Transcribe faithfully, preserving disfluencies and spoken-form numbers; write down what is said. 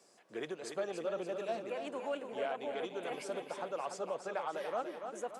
جريدو الاسباني اللي ضرب النادي الاهلي، جريدو هو اللي يعني جريدو لما ساب اتحاد العاصمه طلع على ايران بالظبط.